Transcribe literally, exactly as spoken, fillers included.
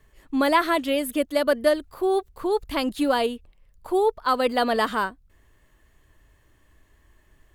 मला हा ड्रेस घेतल्याबद्दल खूप खूप थँक यू, आई. खूप आवडला मला हा.